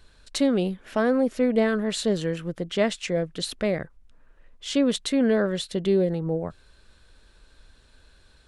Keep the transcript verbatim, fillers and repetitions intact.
Toomey finally threw down her scissors with a gesture of despair. She was too nervous to do any more.